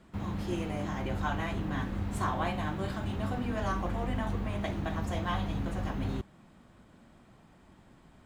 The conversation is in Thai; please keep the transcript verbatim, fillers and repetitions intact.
โอเคเลยค่ะเดี๋ยวคราวหน้าอิงมาสาวว่ายน้ำด้วยครั้งนี้ไม่ค่อยมีเวลาขอโทษด้วยนะคุณเมย์แต่อิงประทับใจมากยังไงอิงก็จะกลับมาอีก